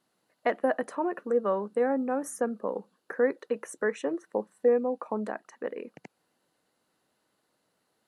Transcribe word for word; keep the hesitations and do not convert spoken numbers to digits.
At the atomic level, there are no simple, correct expressions for thermal conductivity.